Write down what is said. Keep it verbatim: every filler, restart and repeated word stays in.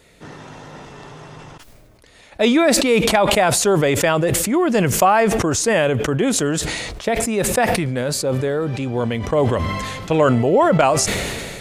A U S D A cow-calf survey found that fewer than five percent of producers check the effectiveness of their deworming program. To learn more about